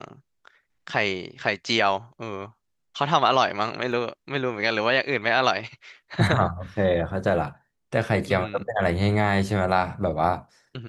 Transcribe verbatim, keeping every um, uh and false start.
ไข่ไข่เจียวเออเขาทำอร่อยมั้งไม่รู้ไม่รู้เหมือนกันหรือว่าอย่างอื่นไม่อร่อย อ่าโอเคเข้าใจละแต่ไข่ อืมเจียวมันก็เป็นอะไรง่ายๆใช่ไหมล่ะแบบว่า